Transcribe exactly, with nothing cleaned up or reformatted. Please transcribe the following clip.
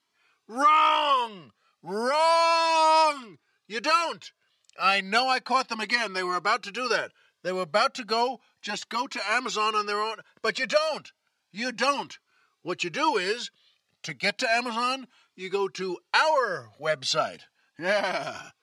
Wrong! Wrong! You don't. I know I caught them again. They were about to do that. They were about to go, just go to Amazon on their own. But you don't. You don't. What you do is, to get to Amazon, you go to our website. Yeah.